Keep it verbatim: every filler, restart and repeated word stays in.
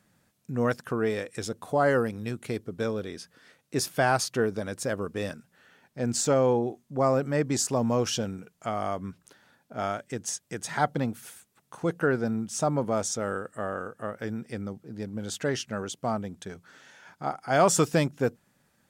North Korea is acquiring new capabilities is faster than it's ever been. And so while it may be slow motion, um, uh, it's it's happening f- quicker than some of us are, are, are in, in the, the administration are responding to. Uh, I also think that